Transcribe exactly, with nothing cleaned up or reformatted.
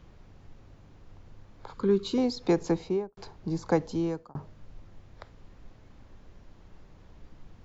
включи спецэффект дискотека